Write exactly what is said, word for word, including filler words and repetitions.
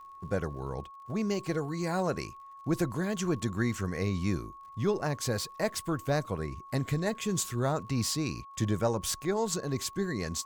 A better world, we make it a reality. With a graduate degree from A U, you'll access expert faculty and connections throughout D C to develop skills and experience